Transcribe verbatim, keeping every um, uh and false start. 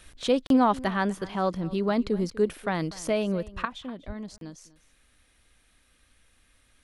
Shaking off the hands that held him, he went to his good friend, saying with passionate earnestness,